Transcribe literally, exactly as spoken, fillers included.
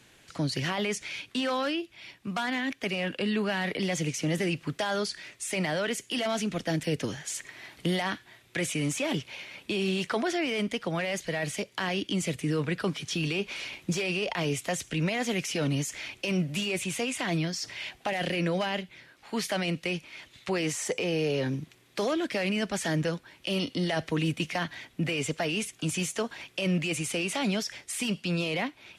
concejales, y hoy van a tener lugar las elecciones de diputados, senadores y la más importante de todas, la presidencial. Y como es evidente, como era de esperarse, hay incertidumbre con que Chile llegue a estas primeras elecciones en dieciséis años para renovar justamente pues eh, todo lo que ha venido pasando en la política de ese país, insisto, en dieciséis años sin Piñera